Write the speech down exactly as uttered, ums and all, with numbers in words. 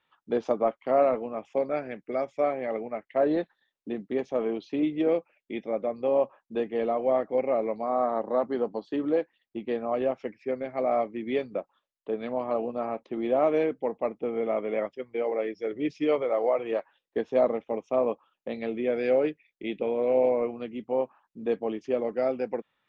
desatascar algunas zonas en plazas, en algunas calles, limpieza de usillos y tratando de que el agua corra lo más rápido posible y que no haya afecciones a las viviendas. Tenemos algunas actividades por parte de la Delegación de Obras y Servicios, de la Guardia, que se ha reforzado en el día de hoy, y todo un equipo de policía local, de